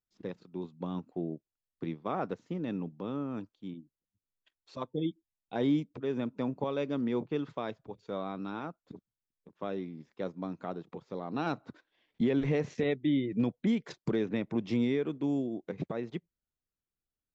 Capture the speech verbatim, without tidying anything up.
acesso dos bancos privados, assim, né? Nubank. Só que aí, aí, por exemplo, tem um colega meu que ele faz porcelanato, faz que as bancadas de porcelanato, e ele recebe no Pix, por exemplo, o dinheiro do. Ele faz de